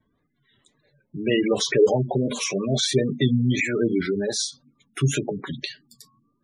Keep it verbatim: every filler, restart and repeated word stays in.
Mais lorsqu'elle rencontre son ancienne ennemie jurée de jeunesse, tout se complique.